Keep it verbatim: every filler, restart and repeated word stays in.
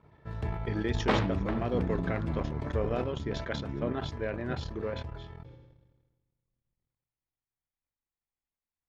El lecho está formado por cantos rodados y escasas zonas de arenas gruesas.